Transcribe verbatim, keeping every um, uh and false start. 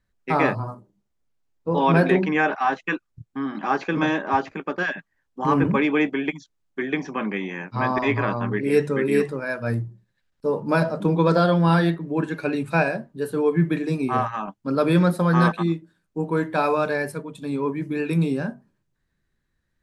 ठीक हाँ है। हाँ। तो और मैं तो लेकिन यार आजकल, हम्म आजकल मैं, मैं आजकल पता है वहां पे हम्म बड़ी बड़ी बिल्डिंग्स बिल्डिंग्स बन गई है, मैं हाँ देख रहा था हाँ, वीडियो ये तो ये वीडियो। तो है भाई। तो मैं तुमको बता रहा हूँ, वहाँ एक बुर्ज खलीफा है, जैसे वो भी बिल्डिंग ही हाँ है। हाँ मतलब ये मत समझना हाँ हाँ कि वो कोई टावर है, ऐसा कुछ नहीं है, वो भी बिल्डिंग ही है।